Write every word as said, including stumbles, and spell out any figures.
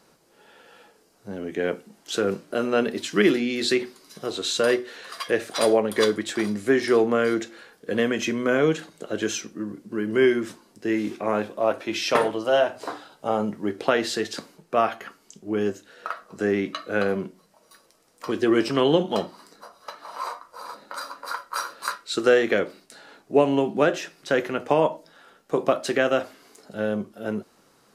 There we go. So, and then it's really easy, as I say, if I want to go between visual mode and imaging mode, I just r remove the eyepiece shoulder there and replace it back with the um, with the original lump one. So there you go, one lump wedge taken apart, put back together, um, and